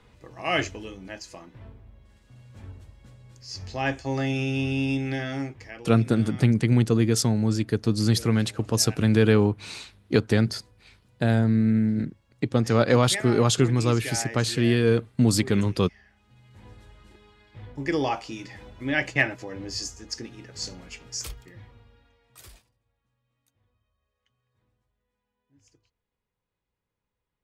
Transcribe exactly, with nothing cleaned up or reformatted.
Barrage balloon, that's fun. Supply plane. Catalina. Tenho, tenho muita ligação à música, todos os instrumentos que eu posso aprender eu, eu tento. Um, e pronto, eu, eu, acho que, eu acho que os meus hobbies principais seria música num todo. We'll get a Lockheed. I mean, I can't afford them. It's just, it's going to eat up so much of my stuff here.